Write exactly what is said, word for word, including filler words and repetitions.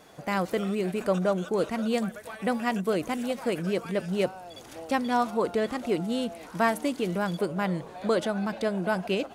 tạo tình nguyện vì cộng đồng của thanh niên, đồng hành với thanh niên khởi nghiệp lập nghiệp, chăm lo hỗ trợ thanh thiếu nhi và xây dựng đoàn vững mạnh, mở rộng mặt trận đoàn kết,